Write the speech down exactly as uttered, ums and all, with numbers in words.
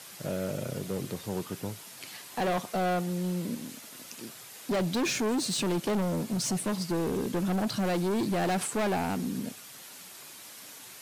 euh, dans, dans son recrutement? Alors, euh, il y a deux choses sur lesquelles on, on s'efforce de, de vraiment travailler. Il y a à la fois la,